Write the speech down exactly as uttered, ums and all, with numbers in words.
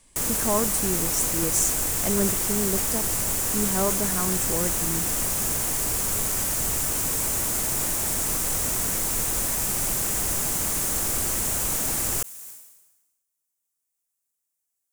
He called to Eurystheus, and when the king looked up, he held the hound toward him.